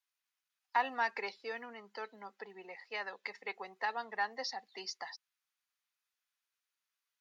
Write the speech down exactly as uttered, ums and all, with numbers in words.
Alma creció en un entorno privilegiado que frecuentaban grandes artistas.